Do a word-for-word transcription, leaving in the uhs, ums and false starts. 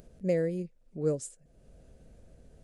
Mary Wilson.